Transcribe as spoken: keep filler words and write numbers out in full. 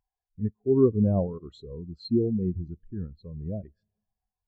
In a quarter of an hour or so the seal made his appearance on the ice.